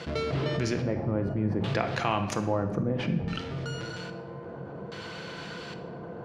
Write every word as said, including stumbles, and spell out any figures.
Visit make noise music dot com for more information.